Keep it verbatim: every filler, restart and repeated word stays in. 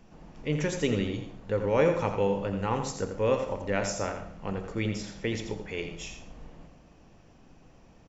Interestingly, the royal couple announced the birth of their son on the Queen's Facebook page.